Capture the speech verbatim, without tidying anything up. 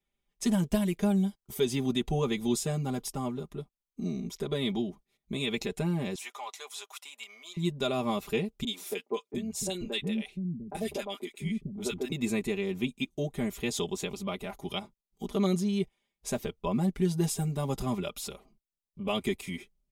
Tu sais, dans le temps à l'école, là, vous faisiez vos dépôts avec vos scènes dans la petite enveloppe, là. Hum, c'était bien beau. Mais avec le temps, ce vieux compte-là vous a coûté des milliers de dollars en frais, puis vous ne faites pas une scène d'intérêt. Avec la banque Q, vous obtenez des intérêts élevés et aucun frais sur vos services bancaires courants. Autrement dit, ça fait pas mal plus de scènes dans votre enveloppe, ça. Banque Q.